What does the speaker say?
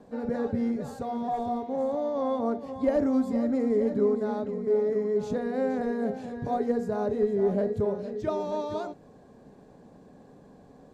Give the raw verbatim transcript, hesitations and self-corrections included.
بی سامون یه روزی میدونم میشه پای ذریح تو جان